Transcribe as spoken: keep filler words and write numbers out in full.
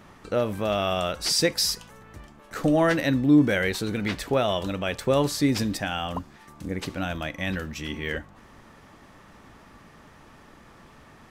of uh, six corn and blueberries, so it's going to be twelve. I'm going to buy twelve seeds in town. I'm going to keep an eye on my energy here.